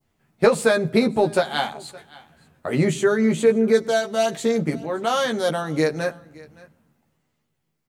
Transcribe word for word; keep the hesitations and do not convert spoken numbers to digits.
He'll send people to ask, are you sure you shouldn't get that vaccine? People are dying that aren't getting it.